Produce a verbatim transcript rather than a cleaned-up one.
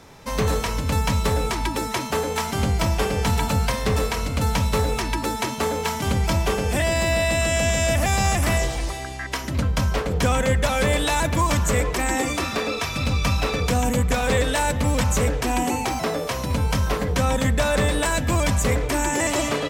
डर डर लागू छे काई डर डर लागू छे काई डर डर लागू छे काई